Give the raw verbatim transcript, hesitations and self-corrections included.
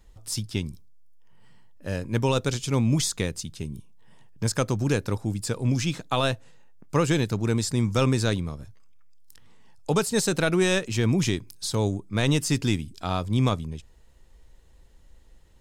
cítění. Nebo lépe řečeno mužské cítění. Dneska to bude trochu více o mužích, ale pro ženy to bude, myslím, velmi zajímavé. Obecně se traduje, že muži jsou méně citliví a vnímaví než